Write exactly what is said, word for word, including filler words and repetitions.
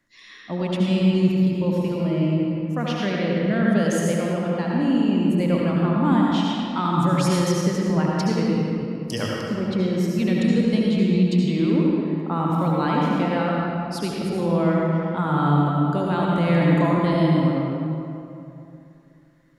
which may leave people feeling frustrated, nervous, they don't know what that means, they don't know how much, um, versus physical activity, yeah. which is, you know, do the things you need to do um, for life, get up, sweep the floor, um, go out there and garden,